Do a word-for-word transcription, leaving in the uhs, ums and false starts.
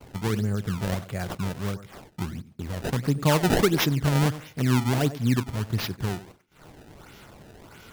the Great American Broadcast Network. We, we have something called the Citizen Panel, and we'd like you to participate.